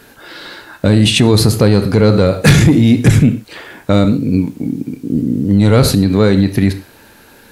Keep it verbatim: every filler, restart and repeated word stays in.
из чего состоят города. И не раз, и не два, и не три